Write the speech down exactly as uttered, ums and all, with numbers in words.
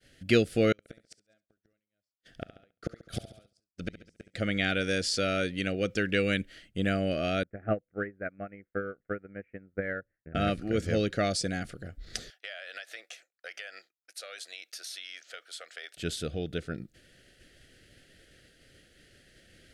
Guilfoyle, thanks to them for joining us. Uh, great cause, the biggest thing coming out of this. Uh, you know what they're doing. You know uh, to help raise that money for for the missions there uh, Africa, with yeah. Holy Cross in Africa. Yeah, and I think again, it's always neat to see Focus on Faith. Just a whole different.